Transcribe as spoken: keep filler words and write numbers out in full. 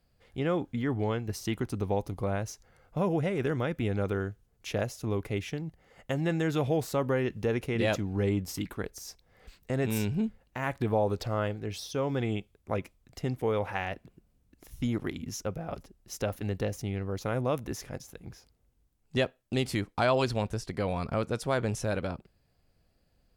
You know, year one, the secrets of the Vault of Glass. Oh, hey, there might be another chest location. And then there's a whole subreddit dedicated yep. to raid secrets. And it's mm-hmm. active all the time. There's so many, like, tinfoil hat theories about stuff in the Destiny universe. And I love these kinds of things. Yep, me too. I always want this to go on. I, that's why I've been sad about